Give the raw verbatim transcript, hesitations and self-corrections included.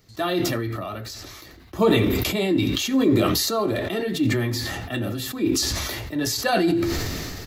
dietary products, pudding, candy, chewing gum, soda, energy drinks, and other sweets. In a study,